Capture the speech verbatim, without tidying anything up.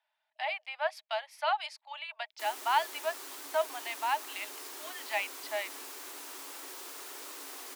एहि दिवस पर सब स्कूली बच्चा बाल दिवस उत्सव मनयबाक लेल स्कूल जाइत छथि।